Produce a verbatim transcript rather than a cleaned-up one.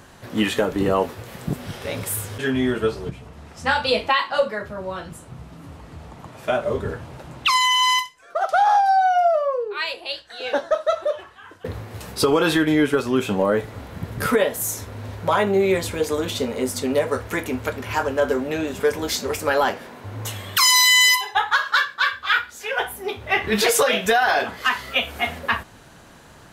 You just gotta be held. Thanks. What's your New Year's resolution? To not be a fat ogre for once. A fat ogre? I hate you. So what is your New Year's resolution, Lori? Chris, my New Year's resolution is to never freaking freaking have another New Year's resolution the rest of my life. She wasn't even. You're just like Dad.